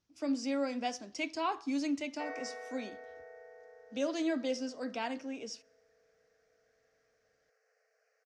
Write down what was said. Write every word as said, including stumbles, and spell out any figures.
from zero investment. TikTok, using TikTok is free. Building your business organically is free.